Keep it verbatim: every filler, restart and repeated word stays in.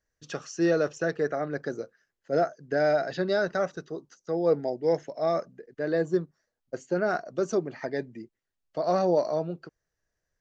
شخصية لابساها كانت عاملة كذا، فلأ ده عشان يعني تعرف تتو تتصوّر الموضوع فآه د ده لازم، بس أنا بازهق من الحاجات دي، فآه هو آه ممكن